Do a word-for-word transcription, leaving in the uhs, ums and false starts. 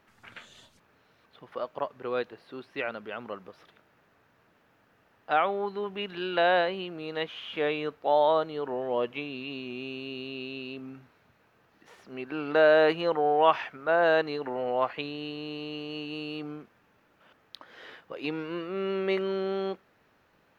سوف أقرأ برواية السوسي عن أبي عمرو البصري. أعوذ بالله من الشيطان الرجيم. بسم الله الرحمن الرحيم. وإن من